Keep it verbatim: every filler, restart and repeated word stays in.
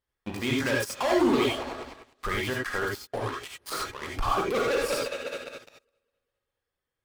The internet's only Fraser Curse Origins Podcast.